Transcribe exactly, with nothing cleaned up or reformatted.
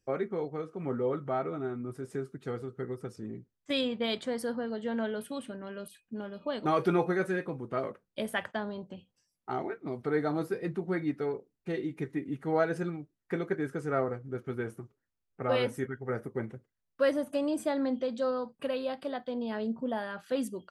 Ahora y juego juegos como LOL, Valorant, no sé si has escuchado esos juegos así. Sí, de hecho esos juegos yo no los uso, no los, no los juego. No, tú no juegas en el computador. Exactamente. Ah, bueno, pero digamos en tu jueguito, ¿qué, y, qué, ti- y cuál es el, qué es lo que tienes que hacer ahora, después de esto? Para ver Pues, si recuperas tu cuenta. pues es que inicialmente yo creía que la tenía vinculada a Facebook.